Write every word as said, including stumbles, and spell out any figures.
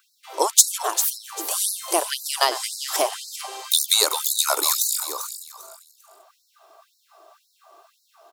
ocho a once de Internacional de Mujer. Viernes en la radio.